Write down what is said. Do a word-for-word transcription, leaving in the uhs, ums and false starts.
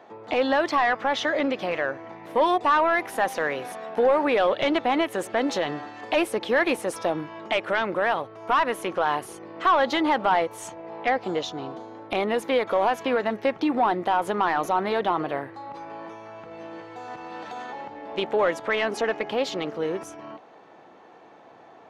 a low tire pressure indicator, full power accessories, four-wheel independent suspension, a security system, a chrome grille, privacy glass, halogen headlights, air conditioning, and this vehicle has fewer than fifty-one thousand miles on the odometer. The Ford's pre-owned certification includes